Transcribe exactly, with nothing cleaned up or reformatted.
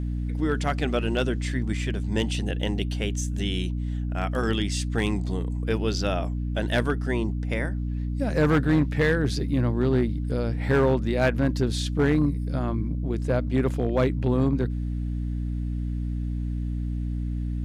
We were talking about another tree we should have mentioned that indicates the uh, early spring bloom. It was uh, an evergreen pear. Yeah, evergreen pears that, you know, really uh, herald the advent of spring um, with that beautiful white bloom. They're